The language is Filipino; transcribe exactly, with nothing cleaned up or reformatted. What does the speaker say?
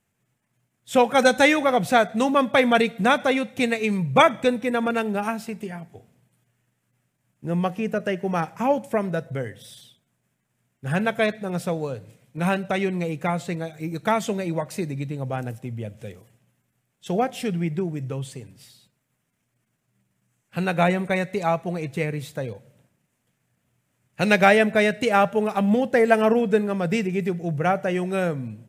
So kada tayo kakabsat, numampay marikna tayot kinaimbag kan kinamanang nga asi ti Apo. Nga makita tayo kuma out from that verse. Ngahan na kahit nga sawan. Ngahan tayon nga ikaso nga, ikaso nga iwaksi, digiti nga ba nagtibiyag tayo. So what should we do with those sins? Hanagayam kaya ti Apo nga i-cherish tayo. Hanagayam kaya ti Apo nga amutay lang aruden nga madi, digiti ubra tayo nga